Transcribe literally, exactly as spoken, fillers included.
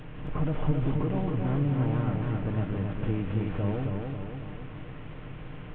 could have held the good old man in my arms and been able to please me so.